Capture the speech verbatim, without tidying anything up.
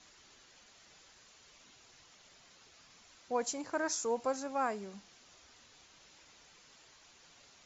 очень хорошо поживаю